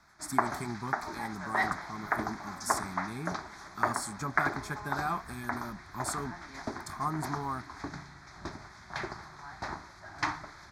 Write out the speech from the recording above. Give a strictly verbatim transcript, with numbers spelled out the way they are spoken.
Stephen King book and the Brian De Palma film of the same name. Uh, so jump back and check that out, and uh, also tons more